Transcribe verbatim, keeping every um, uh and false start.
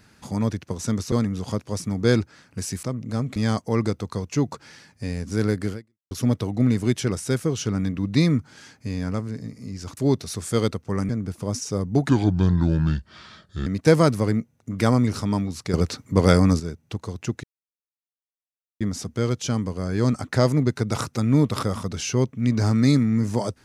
האחרונות התפרסם בסרטון עם זוכת פרס נובל לספרה, גם קנייה אולגה טוקרצ'וק. זה לרגע פרסום התרגום לעברית של הספר של הנדודים, עליו יזכרו את הסופרת הפולנית בפרס הבוקר הבינלאומי. מטבע הדברים, גם המלחמה מוזכרת ברעיון הזה. טוקרצ'וק היא מספרת שם ברעיון, עקבנו בקדחתנות אחרי החדשות, נדהמים, מבועת.